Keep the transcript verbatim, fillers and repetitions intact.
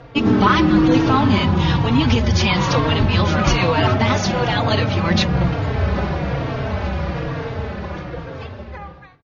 Buy monthly phone in when you get the chance to win a meal for two at a fast food outlet of your choice.